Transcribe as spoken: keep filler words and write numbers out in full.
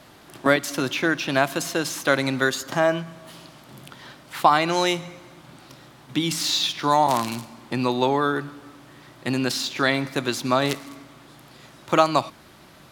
writes to the church in Ephesus, starting in verse ten, "Finally, be strong in the Lord and in the strength of his might. Put on the